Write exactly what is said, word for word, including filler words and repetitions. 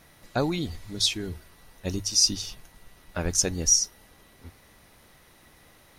Ah oui, monsieur, elle est ici, avec sa nièce.